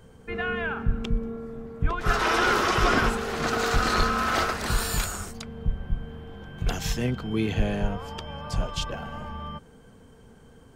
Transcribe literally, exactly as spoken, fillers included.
I think we have touchdown.